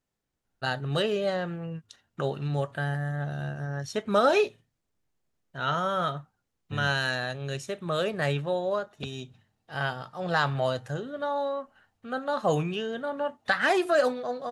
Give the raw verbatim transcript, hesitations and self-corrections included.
và mới um, đổi một à, sếp mới đó. Ừ. Mà người sếp mới này vô á thì à, ông làm mọi thứ nó nó nó hầu như nó nó trái với ông ông